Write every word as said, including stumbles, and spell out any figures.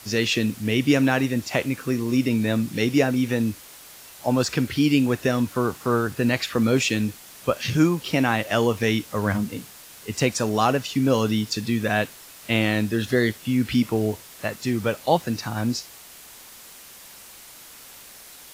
organization. Maybe I'm not even technically leading them. Maybe I'm even almost competing with them for, for the next promotion. But who can I elevate around me? It takes a lot of humility to do that. And there's very few people that do. But oftentimes,